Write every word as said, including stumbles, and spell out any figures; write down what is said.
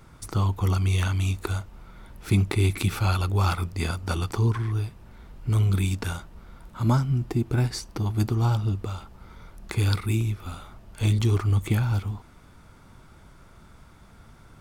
Sto con la mia amica finché chi fa la guardia dalla torre non grida: amanti, presto vedo l'alba che arriva, è il giorno chiaro.